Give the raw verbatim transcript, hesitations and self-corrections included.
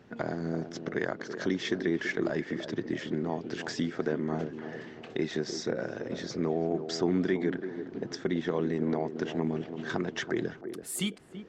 Äh, das Projekt Klischendritt war der Live-Auftritt ist in Naters, von dem her ist es, äh, ist es noch besonderer, jetzt für uns alle in Naters nochmal spielen. Seit